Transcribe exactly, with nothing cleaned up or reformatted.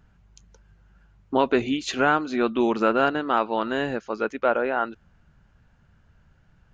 ما به هیچ رمز یا دور زدن موانع حفاظتی برای اندروید نیاز نداریم.